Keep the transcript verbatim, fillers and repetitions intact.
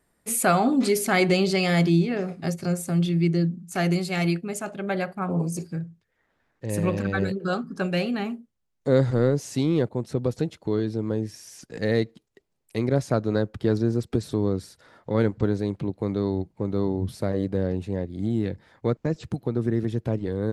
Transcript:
Transição de sair da engenharia, essa transição de vida, sair da engenharia e começar a trabalhar com a música. Você falou que trabalhou É, em banco também, né? aham, sim, aconteceu bastante coisa, mas é, é engraçado, né? Porque às vezes as pessoas olham, por exemplo, quando eu, quando eu saí da engenharia, ou até tipo quando eu virei vegetariano.